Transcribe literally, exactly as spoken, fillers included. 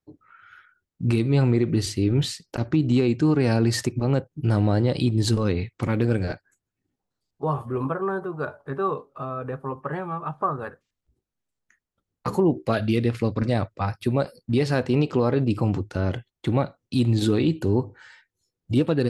game yang mirip The Sims, tapi dia itu realistik banget. Namanya Inzoi. Pernah denger nggak? Wah, belum pernah tuh gak. Itu eh, developernya ma- apa gak? Aku lupa dia developernya apa. Cuma dia saat ini keluarnya di komputer. Cuma Inzoi itu dia pada